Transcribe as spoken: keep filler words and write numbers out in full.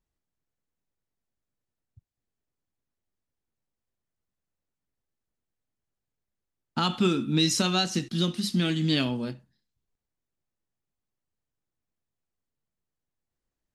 Un peu, mais ça va, c'est de plus en plus mis en lumière en vrai.